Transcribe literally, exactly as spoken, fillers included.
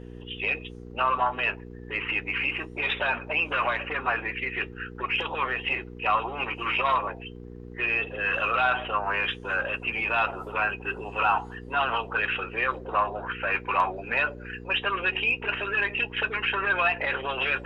assistentes. Normalmente tem sido difícil, este ano ainda vai ser mais difícil, porque estou convencido que alguns dos jovens que uh, abraçam esta atividade durante o verão não vão querer fazê-lo, por algum receio, por algum medo, mas estamos aqui para fazer aquilo que sabemos fazer bem, é resolver